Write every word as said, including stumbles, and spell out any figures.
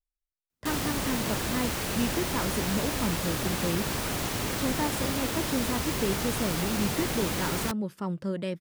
Thăng thăng thăng tập hai, bí quyết tạo dựng mẫu phòng thờ tinh tế. Chúng ta sẽ nghe các chuyên gia thiết kế chia sẻ những bí quyết để tạo ra một phòng thờ đẹp